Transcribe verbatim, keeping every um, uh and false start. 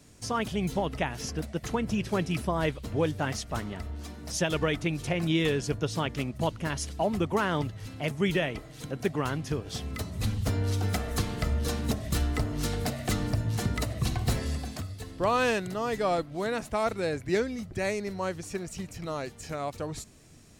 Cycling podcast at the twenty twenty-five Vuelta a España, celebrating ten years of the cycling podcast on the ground every day at the Grand Tours. Brian Nygaard, buenas tardes. The only Dane in my vicinity tonight uh, after I was